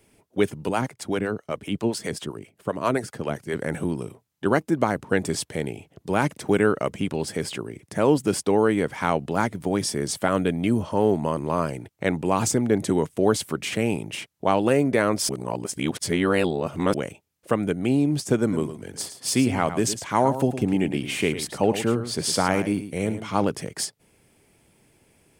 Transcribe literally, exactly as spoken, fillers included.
with Black Twitter, A People's History from Onyx Collective and Hulu. Directed by Prentice Penny, Black Twitter, A People's History tells the story of how Black voices found a new home online and blossomed into a force for change while laying down way. From the memes to the movements, see how this powerful community shapes culture, society, and politics.